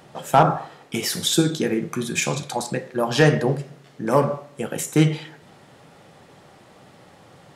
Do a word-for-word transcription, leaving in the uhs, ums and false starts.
femmes, et sont ceux qui avaient le plus de chances de transmettre leurs gènes. Donc l'homme est resté